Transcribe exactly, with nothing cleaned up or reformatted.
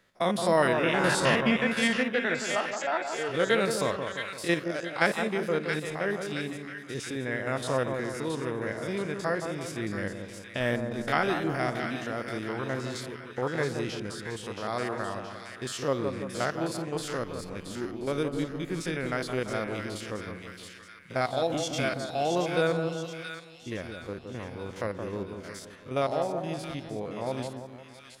I'm sorry, they're gonna suck. You think they're gonna suck? They're gonna suck. If, I think if an entire team is sitting there, and I'm sorry because it's a little bit rare, I think if an entire team is sitting there, and the guy that you have that you drafted, your organization, organization is supposed to rally around, is struggling. Zach Wilson was struggling. Like, whether we, we consider it a nice way of that, he was struggling. That all, that all of them, yeah, but you know, we'll try to be a little bit nice. But that all of these people and all these